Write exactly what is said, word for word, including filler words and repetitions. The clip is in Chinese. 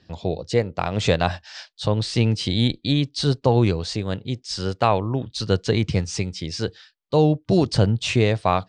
火箭当选啊，从星期一一直都有新闻，一直到录制的这一天星期四都不曾缺乏